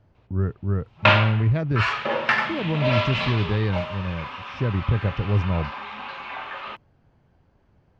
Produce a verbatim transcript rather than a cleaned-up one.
R -r and we had this, we had one of these just the other day in a, in a Chevy pickup that wasn't all